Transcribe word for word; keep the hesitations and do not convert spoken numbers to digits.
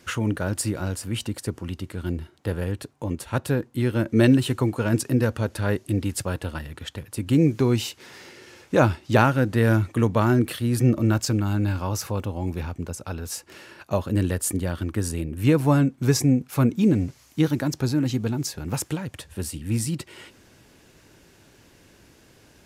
Schon galt sie als wichtigste Politikerin der Welt und hatte ihre männliche Konkurrenz in der Partei in die zweite Reihe gestellt. Sie ging durch ja, Jahre der globalen Krisen und nationalen Herausforderungen. Wir haben das alles auch in den letzten Jahren gesehen. Wir wollen wissen von Ihnen, Ihre ganz persönliche Bilanz hören. Was bleibt für Sie? Wie sieht